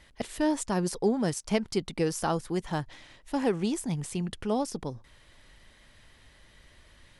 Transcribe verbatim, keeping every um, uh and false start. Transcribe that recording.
At first I was almost tempted to go south with her, for her reasoning seemed plausible.